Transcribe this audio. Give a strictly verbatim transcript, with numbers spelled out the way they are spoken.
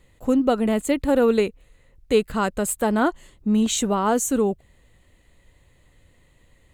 खून बघण्याचे ठरवले. ते खात असताना मी श्वास रोख